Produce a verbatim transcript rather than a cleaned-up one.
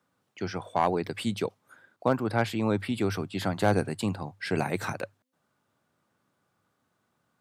就是华为的 P 九。关注它是因为 P 九 手机上加载的镜头是徕卡的。